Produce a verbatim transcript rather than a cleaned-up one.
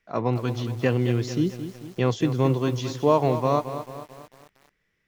à vendredi permis aussi. Et ensuite, vendredi soir, on va